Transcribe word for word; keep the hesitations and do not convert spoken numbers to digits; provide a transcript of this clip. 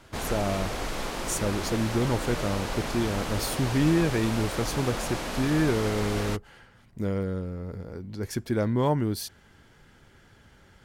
Ça, ça, ça lui donne en fait un côté, un, un sourire et une façon d'accepter, euh, euh, d'accepter la mort, mais aussi